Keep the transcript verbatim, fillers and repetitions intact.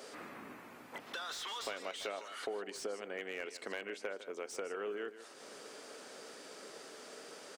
Plant my shot for four eighty-seven, aiming at its commander's hatch, as I said earlier.